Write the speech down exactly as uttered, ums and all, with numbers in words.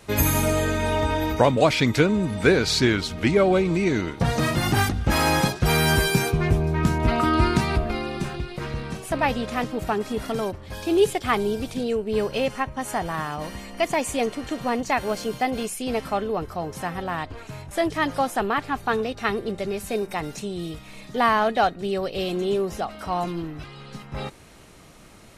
From Washington, this is V O A News.สบายดีท่านผู้ฟังที่เคารพที่นี่สถานีวิทยุ วี โอ เอ ภาคภาษาลาวกระจายเสียงทุกๆวันจากวอชิงตันดีซีนครหลวงของสหรัฐซึ่งท่านก็สามารถรับฟังได้ทั้งอินเทอร์เน็ตเช่นกันที่ ลาว ดอท วี โอ เอ นิวส์ ดอท คอม